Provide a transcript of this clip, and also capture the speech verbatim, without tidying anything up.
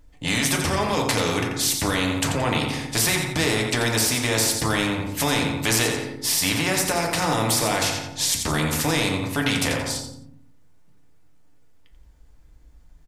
Use the promo code spring twenty to save big during the C V S Spring Fling. Visit cvs.com slash springfling for details.